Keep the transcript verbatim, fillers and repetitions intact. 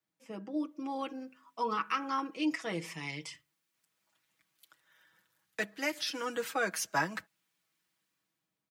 Verboten worden, unter anderem in Krefeld. Et Plättchen und de Volksbank